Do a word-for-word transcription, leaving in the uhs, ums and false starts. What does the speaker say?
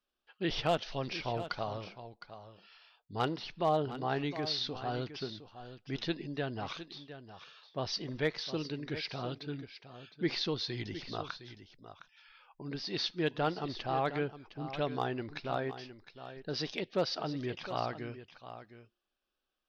Richard von Schaukarl. Manchmal meiniges zu halten, mitten in der Nacht, was in wechselnden Gestalten mich so selig macht. Und es ist mir dann am Tage unter meinem Kleid, dass ich etwas an mir trage.